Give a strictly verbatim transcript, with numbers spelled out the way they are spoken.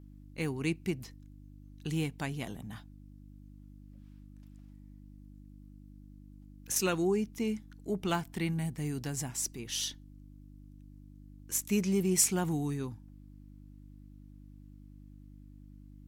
Euripid, lijepa jelena. Slavujti u platri ne daju da zaspiš. Stidljivi slavuju.